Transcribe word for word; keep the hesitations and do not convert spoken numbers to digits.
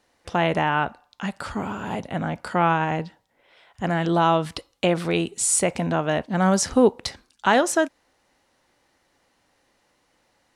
played out, I cried and I cried and I loved every second of it and I was hooked. I also